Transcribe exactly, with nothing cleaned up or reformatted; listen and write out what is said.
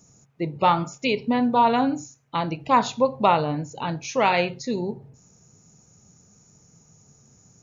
the bank statement balance and the cash book balance and try to